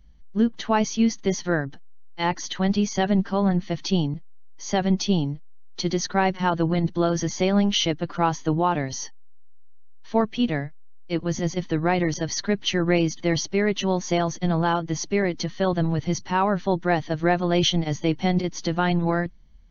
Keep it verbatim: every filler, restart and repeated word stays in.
Luke twice used this verb, Acts twenty-seven fifteen, seventeen, to describe how the wind blows a sailing ship across the waters. For Peter, it was as if the writers of Scripture raised their spiritual sails and allowed the Spirit to fill them with His powerful breath of revelation as they penned its divine word.